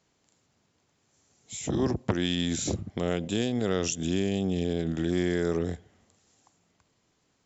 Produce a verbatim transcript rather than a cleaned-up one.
сюрприз на день рождения леры